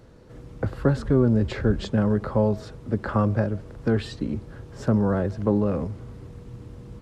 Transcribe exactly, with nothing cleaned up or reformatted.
A fresco in the church now recalls the combat of the thirsty, summarized below.